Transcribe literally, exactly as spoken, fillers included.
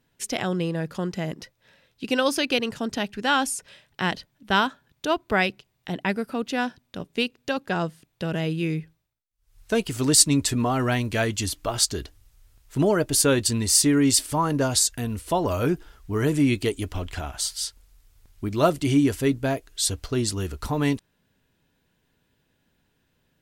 to El Nino content. You can also get in contact with us at the dot break at agriculture dot vic dot gov dot a u. Thank you for listening to My Rain Gauge is Busted. For more episodes in this series, find us and follow wherever you get your podcasts. We'd love to hear your feedback, so please leave a comment.